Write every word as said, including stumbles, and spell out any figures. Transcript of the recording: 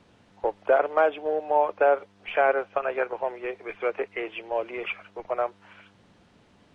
خب در مجموع ما در شهرستان اگر بخوام به صورت اجمالی اشاره بکنم